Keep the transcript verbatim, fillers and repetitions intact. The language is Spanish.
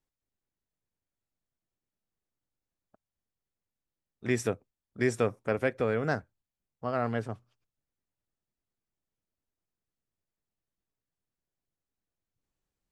Listo, listo, perfecto, de una. Voy a ganarme eso.